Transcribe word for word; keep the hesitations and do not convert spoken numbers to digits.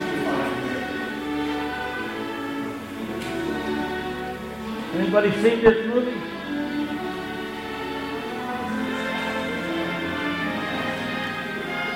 Anybody seen this movie?